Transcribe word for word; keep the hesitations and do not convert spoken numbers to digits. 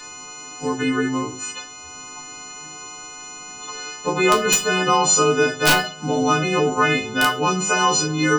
will be removed. But we understand also that that millennial reign, that one thousand year